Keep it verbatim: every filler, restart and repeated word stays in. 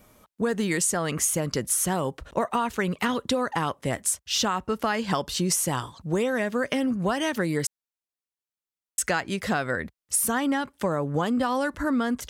Whether you're selling scented soap or offering outdoor outfits, Shopify helps you sell. Wherever and whatever you're got you covered. Sign up for a one dollar per month